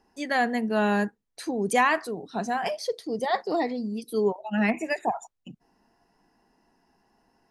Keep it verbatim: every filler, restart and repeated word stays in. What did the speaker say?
西的那个土家族，好像哎是土家族还是彝族，我忘了，还是个少数。